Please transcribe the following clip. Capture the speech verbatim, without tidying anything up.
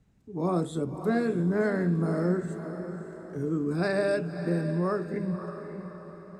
was a veterinary nurse who had been working